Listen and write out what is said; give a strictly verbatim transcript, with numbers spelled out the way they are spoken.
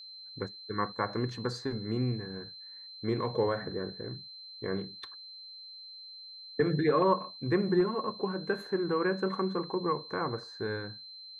بس ما بتعتمدش بس مين مين اقوى واحد يعني، فاهم يعني. ديمبلي اه ديمبلي اه اقوى هداف في الدوريات الخمسه الكبرى وبتاع، بس